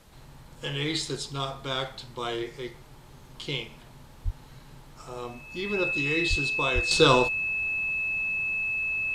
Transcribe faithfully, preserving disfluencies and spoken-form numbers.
an ace that's not backed by a king. Um, even if the ace is by itself,